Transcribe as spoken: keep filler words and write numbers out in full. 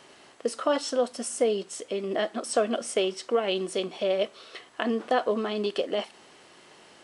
There's quite a lot of seeds in, uh, not sorry, not seeds, grains in here, and that will mainly get left